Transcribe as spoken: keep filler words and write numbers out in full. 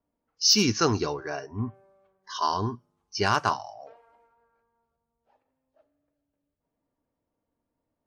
戏赠友人，唐·贾岛。